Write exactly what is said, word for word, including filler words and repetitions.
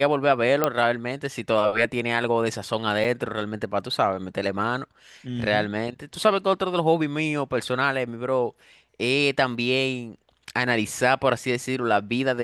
a volver a verlo realmente, si todavía tiene algo de sazón adentro, realmente para, tú sabes, meterle mano, Ujú. realmente. Tú sabes que otro de los hobbies míos personales, mi bro, es también analizar, por así decirlo, la vida